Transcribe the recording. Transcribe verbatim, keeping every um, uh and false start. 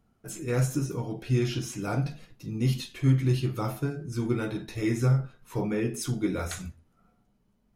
Als erstes europäisches Land die nicht-tödliche Waffe, sogenannte Taser, formell zugelassen.